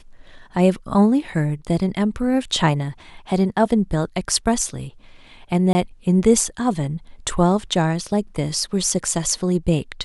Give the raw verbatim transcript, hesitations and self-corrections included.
I have only heard that an emperor of China had an oven built expressly, and that in this oven twelve jars like this were successfully baked.